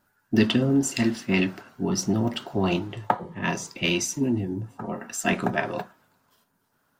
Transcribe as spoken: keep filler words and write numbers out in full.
The term self-help was not coined as a synonym for psychobabble.